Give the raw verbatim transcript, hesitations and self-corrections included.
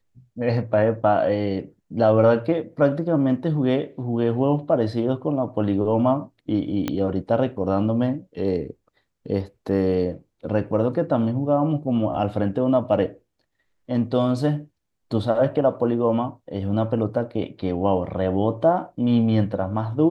Epa, epa, eh, la verdad que prácticamente jugué, jugué juegos parecidos con la Poligoma y, y- y ahorita recordándome, eh, este, recuerdo que también jugábamos como al frente de una pared. Entonces, tú sabes que la Poligoma es una pelota que, que wow, rebota y mientras más duro